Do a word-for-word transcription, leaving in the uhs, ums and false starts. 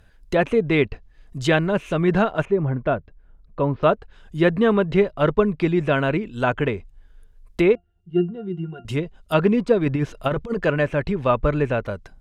त्याचे देठ, ज्यांना समिधा असे म्हणतात कंसात यज्ञामध्ये अर्पण केली जाणारी लाकडे, ते यज्ञविधीमध्ये अग्नीच्या विधीस अर्पण करण्यासाठी वापरले जातात.